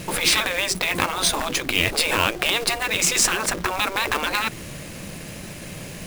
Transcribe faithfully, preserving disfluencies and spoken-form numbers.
Official release date announce हो चुकी है। जी हाँ, गेम चेंजर इसी साल सितंबर में धमाका